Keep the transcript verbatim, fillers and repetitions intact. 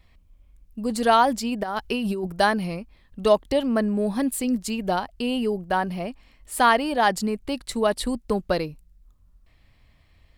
ਗੁਜਰਾਲ ਜੀ ਦਾ ਇਹ ਯੋਗਦਾਨ ਹੈ, ਡਾਕਟਰ ਮਨਮੋਹਨ ਸਿੰਘ ਜੀ ਦਾ ਇਹ ਯੋਗਦਾਨ ਹੈ, ਸਾਰੇ ਰਾਜਨੀਤਿਕ ਛੂਆਛੂਤ ਤੋਂ ਪਰੇ।